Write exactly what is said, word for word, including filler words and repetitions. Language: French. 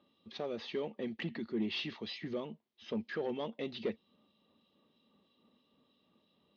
L'observation implique que les chiffres suivants sont purement indicatifs.